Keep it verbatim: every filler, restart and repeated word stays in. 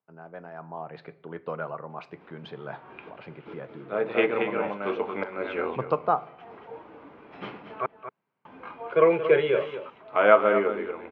Nämä Venäjän maariskit tuli todella romasti kynsille, varsinkin tietyillä. Mutta tota...